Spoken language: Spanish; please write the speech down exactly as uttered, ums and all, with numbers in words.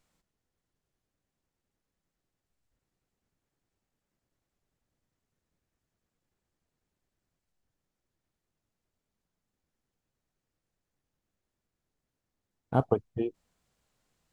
Ah, pues sí.